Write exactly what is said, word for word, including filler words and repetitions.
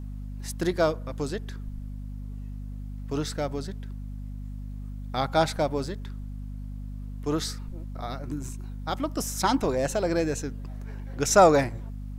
स्त्री का अपोजिट, पुरुष का अपोजिट, आकाश का अपोजिट, पुरुष। आप लोग तो शांत हो गए, ऐसा लग रहा है जैसे गुस्सा हो गए हैं।